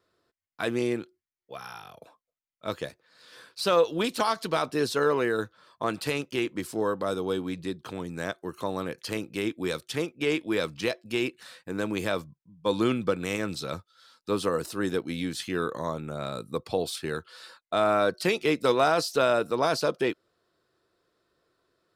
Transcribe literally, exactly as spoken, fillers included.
I mean, wow. Okay. So we talked about this earlier on Tankgate before. By the way, we did coin that. We're calling it Tankgate. We have Tankgate, we have Jetgate, and then we have Balloon Bonanza. Those are our three that we use here on uh, the Pulse here. Uh, Tankgate, the last uh, the last update